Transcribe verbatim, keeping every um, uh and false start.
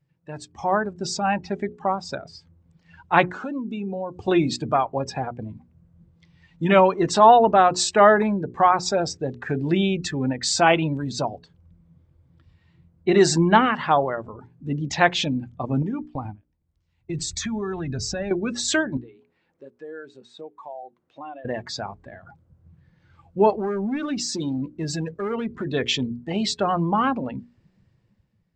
That's part of the scientific process. I couldn't be more pleased about what's happening. You know, it's all about starting the process that could lead to an exciting result. It is not, however, the detection of a new planet. It's too early to say with certainty that there's a so-called Planet X out there. What we're really seeing is an early prediction based on modeling.